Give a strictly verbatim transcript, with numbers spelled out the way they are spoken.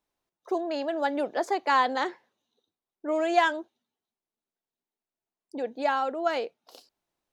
พรุ่งนี้เป็นวันหยุดราชการนะรู้หรือยังหยุดยาวด้วย